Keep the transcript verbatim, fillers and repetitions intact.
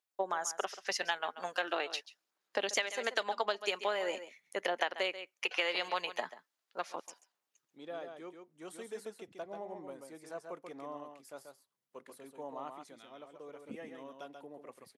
o más profesional, no, nunca lo he hecho. Pero sí a veces me tomo como el tiempo de, de, de tratar de que quede bien bonita la foto. Mira, yo, yo soy de esos que está como convencido, quizás porque no, quizás porque soy como más aficionado a la fotografía y no tan como profesional.